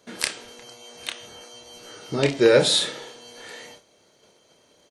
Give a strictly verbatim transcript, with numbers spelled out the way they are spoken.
like this.